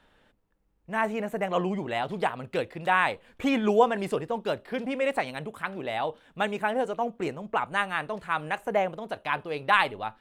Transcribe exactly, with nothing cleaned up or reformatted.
หน้าที่นักแสดงเรารู้อยู่แล้วทุกอย่างมันเกิดขึ้นได้พี่รู้ว่ามันมีส่วนที่ต้องเกิดขึ้นพี่ไม่ได้ใส่อย่างนั้นทุกครั้งอยู่แล้วมันมีครั้งที่เราจะต้องเปลี่ยนต้องปรับหน้างานต้องทำนักแสดงมันต้องจัดการตัวเองได้เดี๋ยววะ